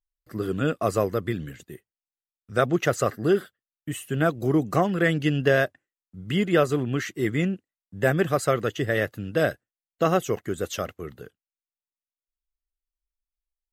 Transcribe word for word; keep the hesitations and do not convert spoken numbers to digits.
kasatlığını azalda bilmirdi. Və bu kasatlıq üstünə quru qan rəngində bir yazılmış evin dəmir hasardakı həyətində daha çox gözə çarpırdı.